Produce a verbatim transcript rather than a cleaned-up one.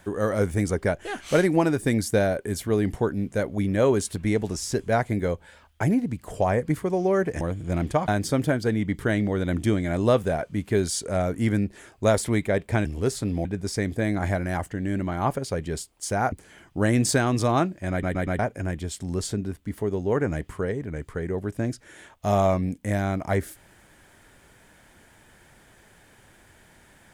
or other things like that. Yeah. But I think one of the things that is really important that we know is to be able to sit back and go, I need to be quiet before the Lord more than I'm talking. And sometimes I need to be praying more than I'm doing. And I love that because uh, even last week, I'd kind of listened more. I did the same thing. I had an afternoon in my office. I just sat, rain sounds on, and I, I, I and I just listened before the Lord, and I prayed, and I prayed over things. Um, and I